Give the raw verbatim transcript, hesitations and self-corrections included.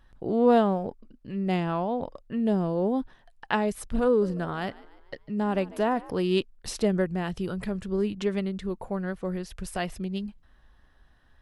Well, now, no, I suppose not. Not exactly, stammered Matthew, uncomfortably driven into a corner for his precise meaning.